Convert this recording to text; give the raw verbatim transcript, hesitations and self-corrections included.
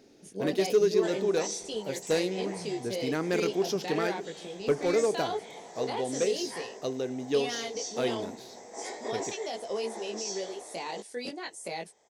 En aquesta legislatura estem destinant més recursos que mai per poder dotar els bombers amb les millors eines. One thing that's always made me really sad for you, not sad